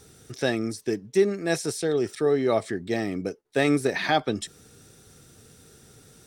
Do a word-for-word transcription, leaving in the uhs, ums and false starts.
things that didn't necessarily throw you off your game, but things that happened to